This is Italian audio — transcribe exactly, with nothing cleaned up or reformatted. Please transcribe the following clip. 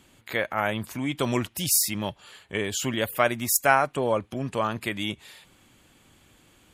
ha influito moltissimo eh, sugli affari di Stato, al punto anche di